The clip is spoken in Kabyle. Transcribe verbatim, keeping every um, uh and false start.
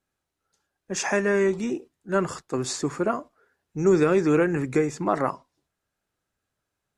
Acḥal ayagi la nxeṭṭeb s tuffra, nnuda idurar n Bgayet merra.